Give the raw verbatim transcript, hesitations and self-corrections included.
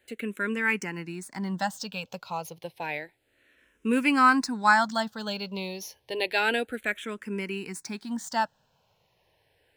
to confirm their identities and investigate the cause of the fire. Moving on to wildlife-related news, the Nagano Prefectural Committee is taking steps